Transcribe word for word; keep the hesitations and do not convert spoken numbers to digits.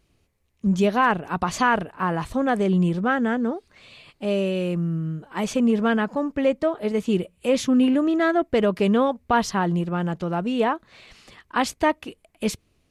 llegar a pasar a la zona del nirvana, ¿no? Eh, a ese nirvana completo, es decir, es un iluminado pero que no pasa al nirvana todavía, hasta que es,